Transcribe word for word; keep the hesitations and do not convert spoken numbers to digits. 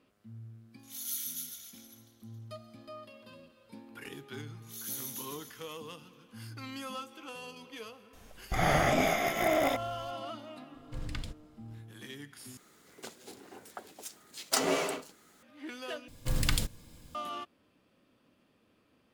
Припив бокала милостраугя. Ликс.